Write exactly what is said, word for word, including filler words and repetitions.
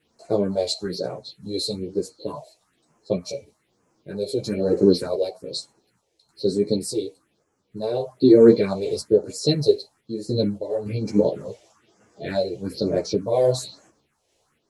color mesh result using this plot function, and it will generate a result like this. So as you can see, now the origami is represented using a bar range model, and with some extra bars